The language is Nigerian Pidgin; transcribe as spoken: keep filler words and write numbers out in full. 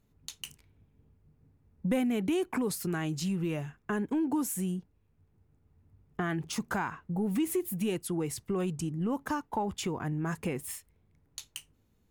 Benin dey close to Nigeria, and Ngozi and Chuka go visit there to explore the local culture and markets.